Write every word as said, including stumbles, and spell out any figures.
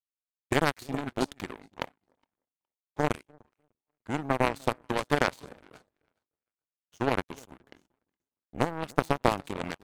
Teräksinen putkirunko. Kori. Kylmävalsattua teräsellä. Suorituskyky. Nollasta sataan kilometriä.